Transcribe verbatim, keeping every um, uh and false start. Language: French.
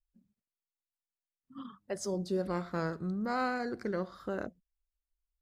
Elles ont dû avoir euh, mal, que leur... euh,